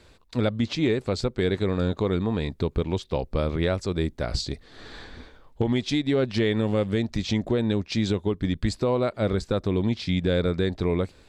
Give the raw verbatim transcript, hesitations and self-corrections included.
La B C E fa sapere che non è ancora il momento per lo stop al rialzo dei tassi. Omicidio a Genova, venticinquenne ucciso a colpi di pistola, arrestato l'omicida, era dentro la